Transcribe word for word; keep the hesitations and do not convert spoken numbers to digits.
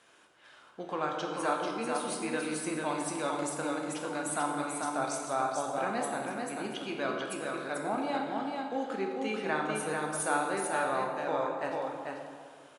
U Kolarčevu zadužbini su svirali simfonijski orkestar Orkestrov ansambla Ministarstva odbrane, Stanko Milički i Beogradska filharmonija, u kripti Hrama Svetog Save pevao hor F.